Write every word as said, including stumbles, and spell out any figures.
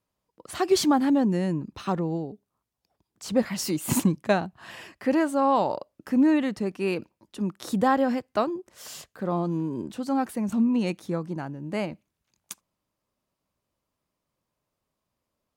사귀시만 하면은 바로 집에 갈 수 있으니까. 그래서 금요일을 되게 좀 기다려 했던 그런 초등학생 선미의 기억이 나는데